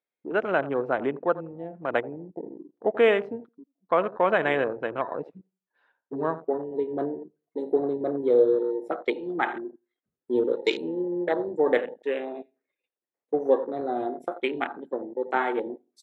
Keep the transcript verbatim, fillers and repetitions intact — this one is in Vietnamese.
rất là nhiều giải liên quân nhá, mà đánh cũng ok đấy chứ. Có có giải này là giải nọ đấy chứ. Đúng không? Quân liên minh, liên quân liên minh giờ phát triển mạnh, nhiều đội tuyển đánh vô địch khu vực nên là nó phát triển mạnh, còn Dota giờ